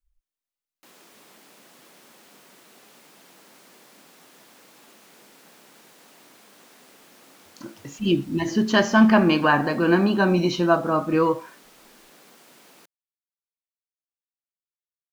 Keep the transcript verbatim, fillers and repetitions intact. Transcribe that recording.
Sì, mi è successo anche a me, guarda, che un'amica mi diceva proprio